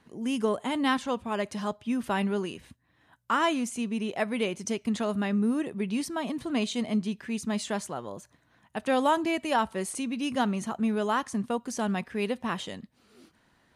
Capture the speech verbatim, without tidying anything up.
legal, and natural product to help you find relief. I use C B D every day to take control of my mood, reduce my inflammation, and decrease my stress levels. After a long day at the office, C B D gummies help me relax and focus on my creative passion.